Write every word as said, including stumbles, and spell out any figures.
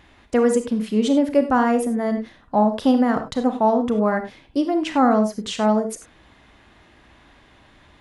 There was a confusion of goodbyes, and then all came out to the hall door, even Charles with Charlotte's